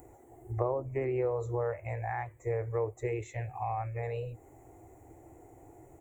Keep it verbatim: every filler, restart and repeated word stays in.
Both videos were in active rotation on many